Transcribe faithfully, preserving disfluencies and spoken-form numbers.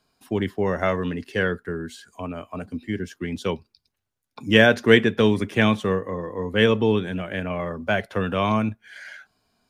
forty-four, however many characters on a on a computer screen. So yeah, it's great that those accounts are, are, are available and are, and are back turned on.